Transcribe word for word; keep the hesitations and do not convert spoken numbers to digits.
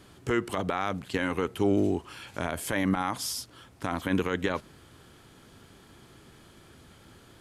Peu probable qu'il y ait un retour euh, fin mars. Tu es en train de regarder